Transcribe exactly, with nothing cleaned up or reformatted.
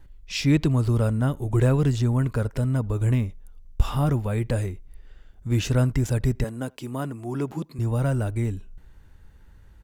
शेतमजुरांना उघड्यावर जेवण करताना बघणे फार वाईट आहे. विश्रांतीसाठी त्यांना किमान मूलभूत निवारा लागेल.